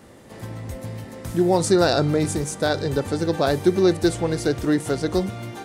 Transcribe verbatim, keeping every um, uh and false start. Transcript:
You won't see like amazing stat in the physical, but I do believe this one is a three physical.